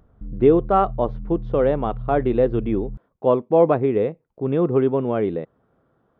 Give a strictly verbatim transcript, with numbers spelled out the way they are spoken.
দেউতা অস্ফুট স্বৰে মাতষাৰ দিলে যদিও কল্পৰ বাহিৰে কোনেও ধৰিব নোৱাৰিলে।